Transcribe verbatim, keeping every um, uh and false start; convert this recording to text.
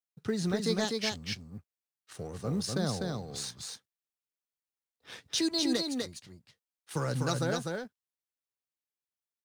prismatic, prismatic action, action for, for themselves. themselves. Tune in, Tune next, in next week for another, for another